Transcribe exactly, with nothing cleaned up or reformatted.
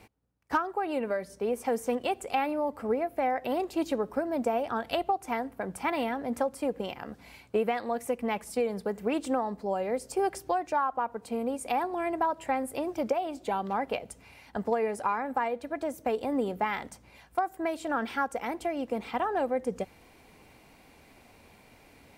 Concord University is hosting its annual Career Fair and Teacher Recruitment Day on April tenth from ten A M until two P M The event looks to connect students with regional employers to explore job opportunities and learn about trends in today's job market. Employers are invited to participate in the event. For information on how to enter, you can head on over to